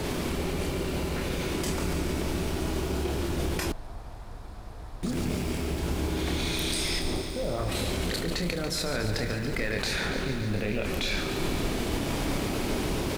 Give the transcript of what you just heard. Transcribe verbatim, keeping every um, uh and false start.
Yeah, let's go take it outside and take a look at it in the daylight.